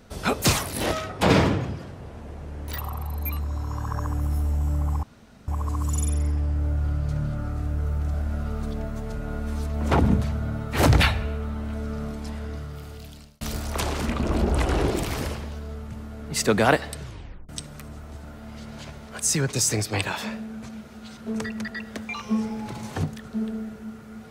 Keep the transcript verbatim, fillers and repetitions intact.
You still got it? Let's see what this thing's made of.